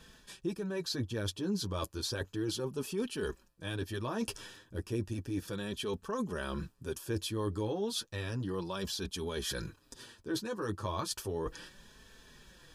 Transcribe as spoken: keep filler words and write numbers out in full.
He can make suggestions about the sectors of the future and, if you'd like, a K P P Financial program that fits your goals and your life situation. There's never a cost for